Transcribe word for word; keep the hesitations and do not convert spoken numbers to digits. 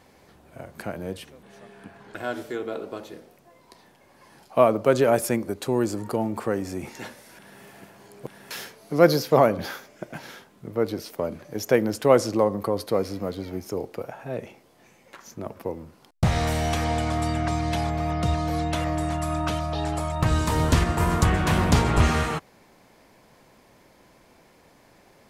uh, cutting edge. How do you feel about the budget? Oh, the budget, I think the Tories have gone crazy. The budget's fine. The budget's fine. It's taken us twice as long and cost twice as much as we thought, but hey, it's not a problem.